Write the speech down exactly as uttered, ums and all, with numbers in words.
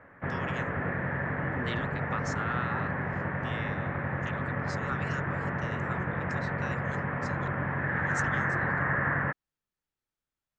historia de lo que pasa, de, de lo que pasa en la vida, pues, y te deja, incluso te deja una enseña- una enseñanza.